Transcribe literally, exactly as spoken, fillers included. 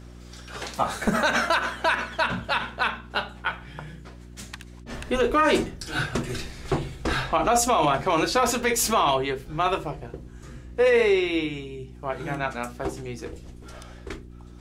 Fuck. You look great. Oh, good. Right, now smile, mate. Come on, let's show us a big smile, you motherfucker. Hey! Right, you're going out now, face the music.